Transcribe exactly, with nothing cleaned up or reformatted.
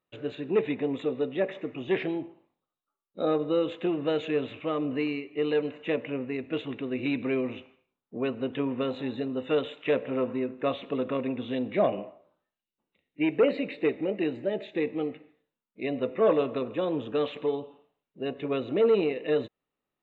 The significance of the juxtaposition of those two verses from the eleventh chapter of the Epistle to the Hebrews with the two verses in the first chapter of the Gospel according to Saint John. The basic statement is that statement in the prologue of John's Gospel that to as many as